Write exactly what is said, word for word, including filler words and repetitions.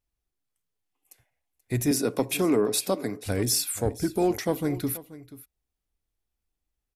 It is a popular stopping place for people traveling to